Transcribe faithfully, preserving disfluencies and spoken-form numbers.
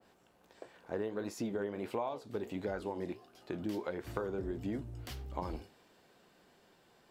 I didn't really see very many flaws, but if you guys want me to, to do a further review on